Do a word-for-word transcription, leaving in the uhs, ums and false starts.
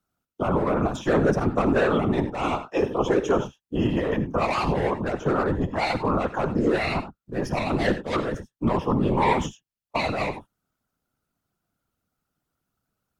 la Gobernación de Santander lamenta estos hechos y en trabajo de acción unificada con la alcaldía de Sabana de Torres nos unimos para